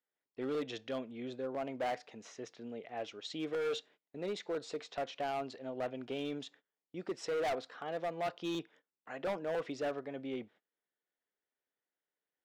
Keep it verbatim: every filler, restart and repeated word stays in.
They really just don't use their running backs consistently as receivers. And then he scored six touchdowns in eleven games. You could say that was kind of unlucky, but I don't know if he's ever going to be a